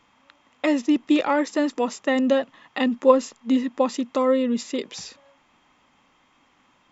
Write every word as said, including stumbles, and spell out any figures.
S D P R stands for standard and Poor's depository receipts